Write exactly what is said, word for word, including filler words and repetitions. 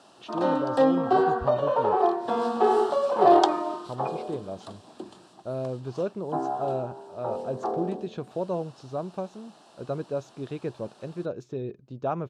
stehende Version wurden parodiert. Ja, kann man so stehen lassen. Äh, wir sollten uns äh, äh, als politische Forderung zusammenfassen, äh, damit das geregelt wird. Entweder ist die, die Dame